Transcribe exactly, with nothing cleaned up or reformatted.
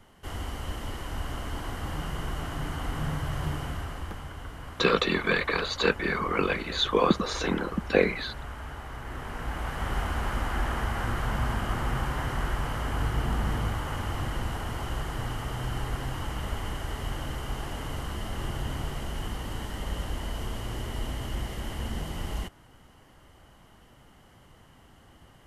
Dirty Vickers' debut release was the single Taste.